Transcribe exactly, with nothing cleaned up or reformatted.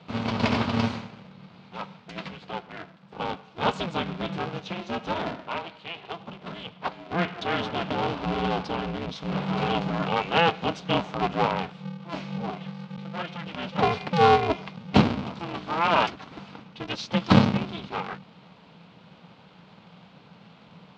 Yeah, you can stop here. Well, that seems like a good time to change that tire. I can't help but agree. Right, tire's back on. Real time being smooth forever. On that, let's go for a drive. Boy, surprised I can do this. No! To the garage. To the sticky stinky car.